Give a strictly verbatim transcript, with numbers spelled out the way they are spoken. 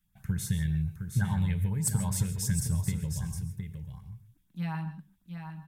person, person not only a voice, but also a sense of they belong. Yeah, yeah.